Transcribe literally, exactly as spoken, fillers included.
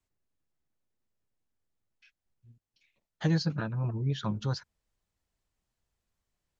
他就是把那个魔芋爽做成。